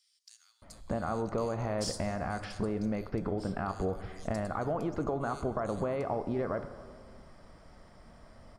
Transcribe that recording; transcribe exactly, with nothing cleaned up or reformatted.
then I will go ahead and actually make the golden apple. And I won't eat the golden apple right away. I'll eat it right